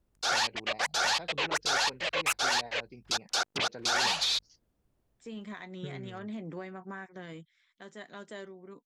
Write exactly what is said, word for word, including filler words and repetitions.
มาดูแลถ้าสมมติเราเจอคนที่เขาอยากดูแลเราจริงๆอ่ะเราจะรู้เลยจริงค่ะ อันนี้ อือันนี้อ้นมเห็นด้วยมากๆเลย เราจะเราจะรู้